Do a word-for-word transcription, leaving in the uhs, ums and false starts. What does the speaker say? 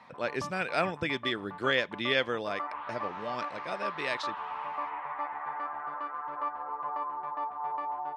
Like, it's not, I don't think it'd be a regret, but do you ever, like, have a want? Like, oh, that'd be actually